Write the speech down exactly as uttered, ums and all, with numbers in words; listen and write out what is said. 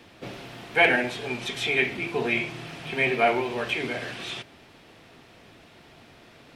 veterans and succeeded equally to made it by World War Two veterans.